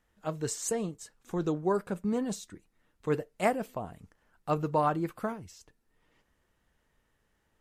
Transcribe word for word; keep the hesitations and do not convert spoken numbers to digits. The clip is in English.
of the saints for the work of ministry, for the edifying of the body of Christ.